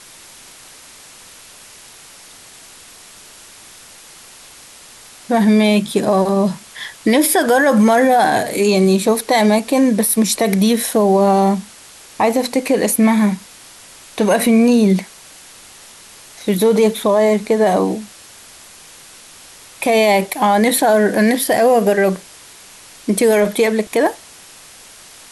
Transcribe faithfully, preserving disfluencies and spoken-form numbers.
فهماكي اه. نفسي اجرب مرة. يعني شفت اماكن بس مش تجديف، هو عايزة افتكر اسمها. تبقى في النيل، في زودياك صغير كده او كاياك. اه نفسي أر... نفسي اوي اجربه. انتي جربتيه قبل كده؟